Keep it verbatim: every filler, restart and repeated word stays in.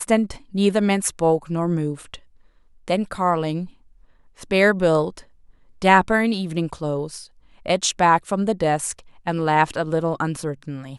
instant neither man spoke nor moved. Then Carling, spare-built, dapper in evening clothes, edged back from the desk and laughed a little uncertainly.